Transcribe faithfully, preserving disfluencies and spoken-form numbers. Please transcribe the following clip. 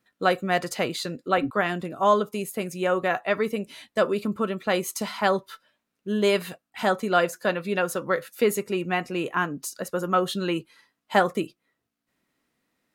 like meditation, like grounding, all of these things, yoga, everything that we can put in place to help live healthy lives, kind of, you know, so we're physically, mentally, and I suppose emotionally healthy.